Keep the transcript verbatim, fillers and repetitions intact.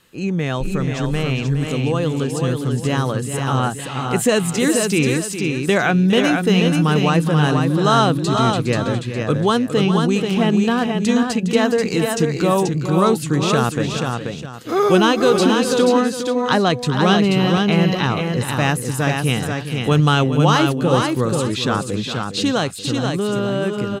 Email from Email Jermaine, from who's a loyal listener from Dallas. Uh, uh, it says, Dear it Steve, Steve, there are many there are things many my things wife and I wife love to do together, together, but one thing but one we thing cannot, cannot do together, do together is to go, to go grocery, grocery shopping. shopping. When I go to the store, store, I like to run like in to run and out and as fast, as, fast I as I can. When my when wife my goes wife grocery shopping, shopping, she likes to look and